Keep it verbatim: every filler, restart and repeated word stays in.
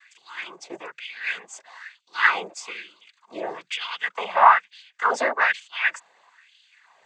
lying to their parents, lying to, you know, the job that they have. Those are red flags.